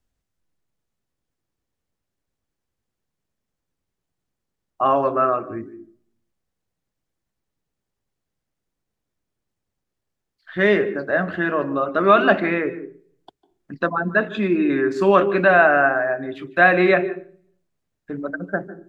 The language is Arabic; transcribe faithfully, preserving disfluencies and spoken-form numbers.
اه والله العظيم. خير، كانت ايام خير والله. طب يقول لك ايه، انت ما عندكش صور كده يعني شفتها ليا في المدرسه؟